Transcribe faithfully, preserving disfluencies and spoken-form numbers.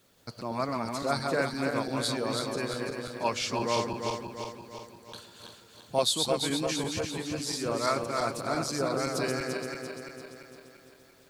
نامه رو مطرح کردیم و اون زیارت عاشورا بود. پاسخ به این شد که این زیارت قطعا زیارت